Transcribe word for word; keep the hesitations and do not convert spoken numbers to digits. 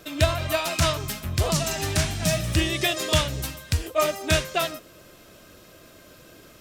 Ja, ja, oh, oh. Ziegenmann öffnet dann